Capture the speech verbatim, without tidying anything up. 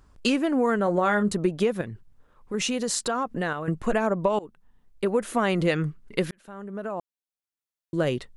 Even were an alarm to be given, were she to stop now and put out a boat, it would find him, if it found him at all, late.